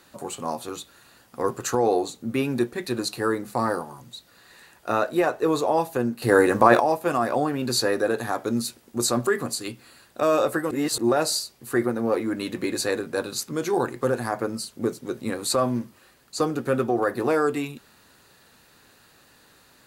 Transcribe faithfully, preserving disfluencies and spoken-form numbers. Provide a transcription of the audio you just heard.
enforcement officers or patrols being depicted as carrying firearms. Uh, yeah, it was often carried, and by often I only mean to say that it happens with some frequency. Uh, a frequency is less frequent than what you would need to be to say that, that it's the majority, but it happens with, with you know, some, some dependable regularity.